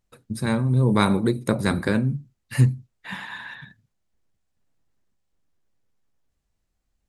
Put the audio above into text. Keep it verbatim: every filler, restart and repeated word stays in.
Không sao, nếu mà vào mục đích tập giảm cân.